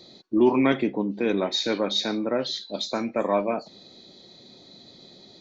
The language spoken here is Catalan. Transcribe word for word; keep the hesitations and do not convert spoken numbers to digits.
L'urna que conté les seves cendres està enterrada